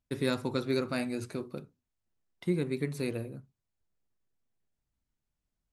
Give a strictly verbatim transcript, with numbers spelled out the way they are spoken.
फिर आप फोकस भी कर पाएंगे उसके ऊपर। ठीक है, वीकेंड सही रहेगा।